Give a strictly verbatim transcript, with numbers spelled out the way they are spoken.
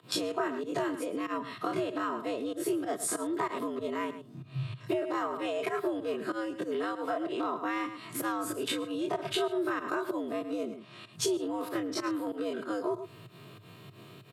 Chế quản lý toàn diện nào có thể bảo vệ những sinh vật sống tại vùng biển này? Việc bảo vệ các vùng biển khơi từ lâu vẫn bị bỏ qua do sự chú ý tập trung vào các vùng ven biển, chỉ một phần trăm vùng biển khơi Úc